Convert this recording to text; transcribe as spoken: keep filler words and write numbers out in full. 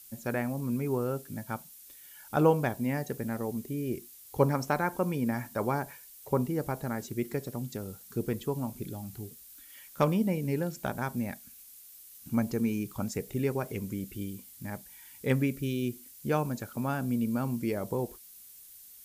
แสดงว่ามันไม่เวิร์กนะครับอารมณ์แบบนี้จะเป็นอารมณ์ที่คนทำสตาร์ทอัพก็มีนะแต่ว่าคนที่จะพัฒนาชีวิตก็จะต้องเจอคือเป็นช่วงลองผิดลองถูกคราวนี้ในในเรื่องสตาร์ทอัพเนี่ยมันจะมีคอนเซ็ปต์ที่เรียกว่า เอ็ม วี พี นะครับ เอ็ม วี พี ย่อมาจากคำว่า minimum viable